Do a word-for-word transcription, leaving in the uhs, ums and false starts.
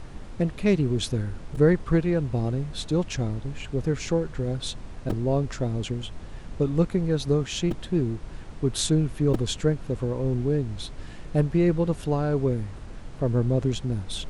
And Katy was there, very pretty and bonny, still childish, with her short dress and long trousers, but looking as though she, too, would soon feel the strength of her own wings, and be able to fly away from her mother's nest.